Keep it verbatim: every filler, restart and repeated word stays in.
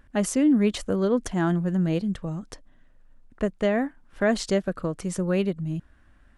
I soon reached the little town where the maiden dwelt, but there fresh difficulties awaited me.